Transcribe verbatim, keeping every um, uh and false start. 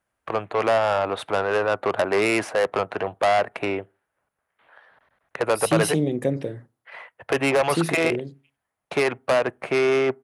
Pronto la, los planes de naturaleza, de pronto en un parque. ¿Qué tal te Sí, parece? sí, me encanta. Pues digamos Sí, súper que, bien. que el parque